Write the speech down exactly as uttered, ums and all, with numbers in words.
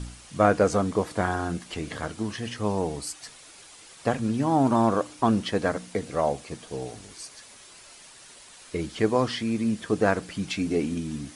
بعد از آن گفتند کای خرگوش چست، در میان آر آنچه در ادراک توست. ای که با شیری تو در پیچیده ای،